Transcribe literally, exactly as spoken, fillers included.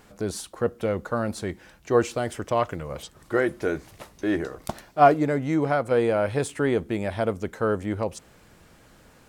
this cryptocurrency. George, thanks for talking to us. Great to be here. Uh, you know, you have a uh, history of being ahead of the curve. You helped